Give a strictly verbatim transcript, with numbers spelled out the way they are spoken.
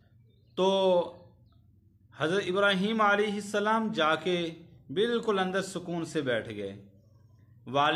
तो हज़रत इब्राहीम अलैहिस्सलाम जाके बिल्कुल अंदर सुकून से बैठ गए।